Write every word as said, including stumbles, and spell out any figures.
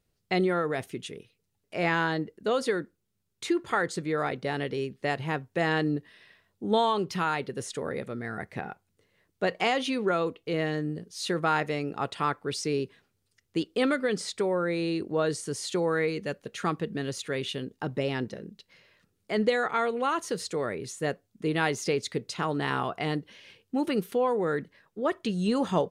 and you're a refugee. And those are two parts of your identity that have been long tied to the story of America. But as you wrote in Surviving Autocracy, the immigrant story was the story that the Trump administration abandoned. And there are lots of stories that the United States could tell now. And moving forward, what do you hope